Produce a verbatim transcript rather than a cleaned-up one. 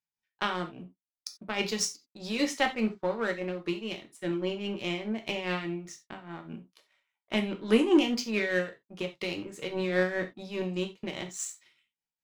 um, by just you stepping forward in obedience and leaning in and um, and leaning into your giftings and your uniqueness